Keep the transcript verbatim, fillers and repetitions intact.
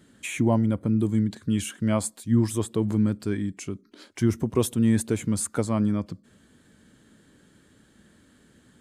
siłami napędowymi tych mniejszych miast już został wymyty i czy, czy już po prostu nie jesteśmy skazani na te